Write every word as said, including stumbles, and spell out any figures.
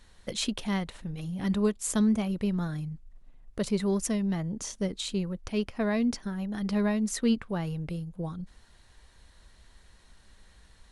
that she cared for me and would someday be mine, but it also meant that she would take her own time and her own sweet way in being won.